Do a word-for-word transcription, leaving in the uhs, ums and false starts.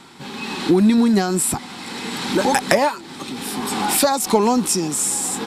Onimu nyansa. Eh, First Corinthians